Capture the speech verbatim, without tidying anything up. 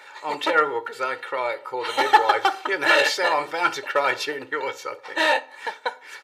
I'm terrible because I cry at Call the Midwife, you know, so I'm bound to cry during yours, I think.